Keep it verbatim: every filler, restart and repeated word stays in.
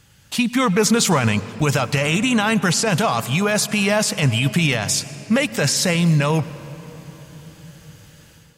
Keep your business running with up to eighty-nine percent off U S P S and U P S. Make the same no